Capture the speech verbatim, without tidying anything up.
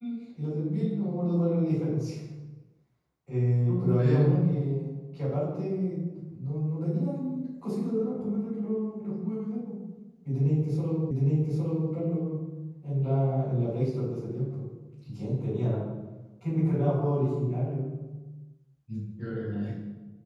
Y las del Bill no me acuerdo cuál era la diferencia. Eh, pero había una Eh, que, que aparte no, no tenía el cosito de atrás para meter los, los juegos de video, po. Y teníais que solo, y teníais que solo buscarlo en la, en la Play Store de ese tiempo. ¿Y quién tenía? ¿Quién descargaba juegos originales? qué ordinario.